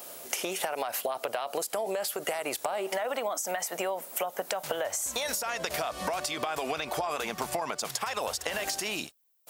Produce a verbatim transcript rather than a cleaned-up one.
teeth out of my Flopadopolis. Don't mess with Daddy's bite. Nobody wants to mess with your Flopadopolis. Inside the Cup, brought to you by the winning quality and performance of Titleist N X T.